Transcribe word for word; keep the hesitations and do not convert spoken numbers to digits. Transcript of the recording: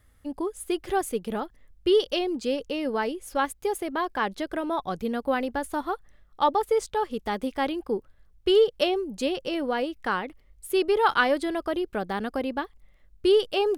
ଙ୍କୁ ଶୀଘ୍ର ଶୀଘ୍ର ପି ଏମ୍ ଜେ ଏ ୱାଇ ସ୍ୱାସ୍ଥ୍ୟସେବା କାର୍ଯ୍ୟକ୍ରମ ଅଧୀନକୁ ଆଣିବା ସହ ଅବଶିଷ୍ଟ ହିତାଧିକାରୀଙ୍କୁ ପି ଏମ୍ ଜେ ଏ ୱାଇ କାର୍ଡ ଶିବିର ଆୟୋଜନ କରି ପ୍ରଦାନ କରିବା, ପି ଏମ୍